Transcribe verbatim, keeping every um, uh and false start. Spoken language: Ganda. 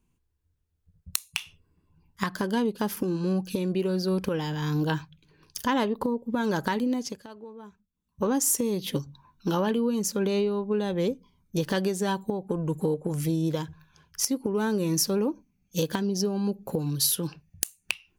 Akagabi kafuumuuka embiro z'otolabanga. Kalabika okuba nga kalina kye kagoba, oba si ekyo nga waliwo ensolo ey'obulabe gye kagezaako okudduka okuviira, si kulwa ng'ensolo ekamiza omukka omusu.